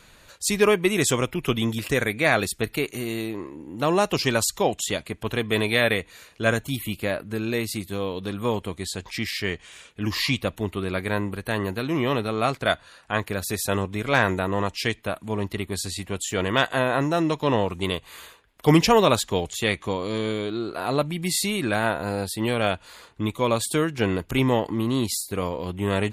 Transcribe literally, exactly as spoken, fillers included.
Si dovrebbe dire soprattutto di Inghilterra e Galles, perché eh, da un lato c'è la Scozia che potrebbe negare la ratifica dell'esito del voto che sancisce l'uscita appunto della Gran Bretagna dall'Unione, dall'altra anche la stessa Nord Irlanda non accetta volentieri questa situazione. Ma eh, andando con ordine, cominciamo dalla Scozia. Ecco, eh, alla B B C la eh, signora Nicola Sturgeon, primo ministro di una regione